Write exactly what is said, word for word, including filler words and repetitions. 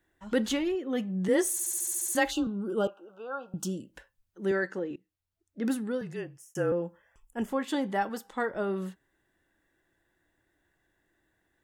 But Jay, like, this section, like, very deep lyrically. It was really good. So, unfortunately, that was part of